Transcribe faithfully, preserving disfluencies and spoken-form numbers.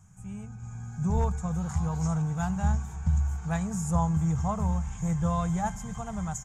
دور تا دور خیابونا رو میبندن و این زامبی ها رو هدایت میکنن به مسئله